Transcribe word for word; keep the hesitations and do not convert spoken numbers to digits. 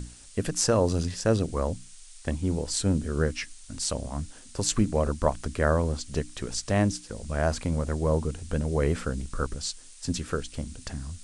If it sells as he says it will, then he will soon be rich, and so on, till Sweetwater brought the garrulous Dick to a standstill by asking whether Wellgood had been away for any purpose since he first came to town.